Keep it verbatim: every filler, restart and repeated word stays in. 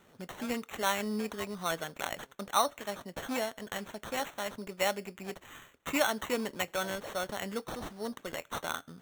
mit vielen kleinen, niedrigen Häusern gleicht. Und ausgerechnet hier, in einem verkehrsreichen Gewerbegebiet, Tür an Tür mit McDonald's, sollte ein Luxus-Wohnprojekt starten.